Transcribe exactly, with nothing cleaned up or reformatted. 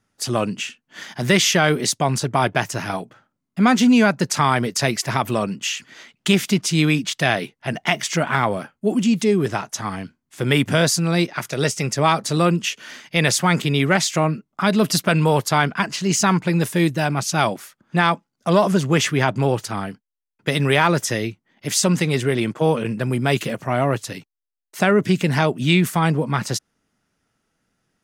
to lunch. And this show is sponsored by BetterHelp. Imagine you had the time it takes to have lunch, gifted to you each day, an extra hour. What would you do with that time? For me personally, after listening to Out to Lunch in a swanky new restaurant, I'd love to spend more time actually sampling the food there myself. Now, a lot of us wish we had more time, but in reality, if something is really important, then we make it a priority. Therapy can help you find what matters.